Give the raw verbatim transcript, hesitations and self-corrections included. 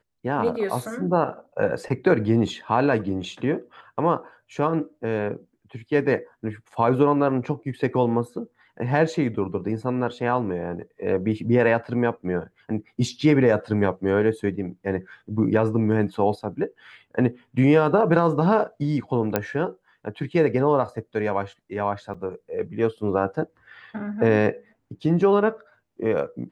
Ne Ya diyorsun? aslında e, sektör geniş, hala genişliyor. Ama şu an e, Türkiye'de hani şu faiz oranlarının çok yüksek olması e, her şeyi durdurdu. İnsanlar şey almıyor yani e, bir, bir yere yatırım yapmıyor. Hani işçiye bile yatırım yapmıyor öyle söyleyeyim. Yani bu yazılım mühendisi olsa bile. Hani dünyada biraz daha iyi konumda şu an. Yani Türkiye'de genel olarak sektör yavaş yavaşladı e, biliyorsun zaten. Hı hı. E, ikinci olarak e,